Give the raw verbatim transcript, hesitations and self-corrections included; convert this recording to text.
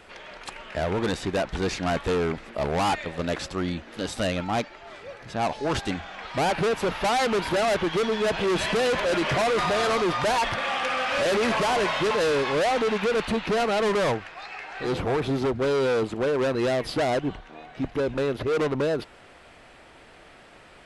Yeah, we're going to see that position right there a lot of the next three, this thing. And Mike is out horsting. Mike hits a fireman's now after giving up the escape, and he caught his man on his back. And he's got to get a, well, did he get a two count? I don't know. His horses his way, his way around the outside. Keep that man's head on the man's